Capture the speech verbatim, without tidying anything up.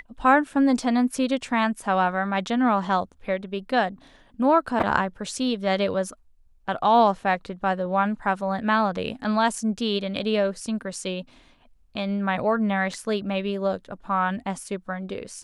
Apart from the tendency to trance, however, my general health appeared to be good, nor could I perceive that it was at all affected by the one prevalent malady, unless indeed an idiosyncrasy in my ordinary sleep may be looked upon as superinduced.